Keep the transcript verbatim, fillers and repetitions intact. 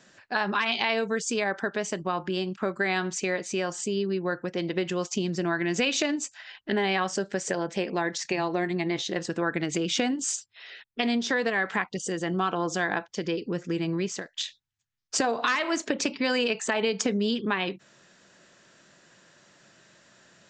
Um, I, I oversee our purpose and well-being programs here at C L C. We work with individuals, teams, and organizations. And then I also facilitate large-scale learning initiatives with organizations and ensure that our practices and models are up to date with leading research. So I was particularly excited to meet my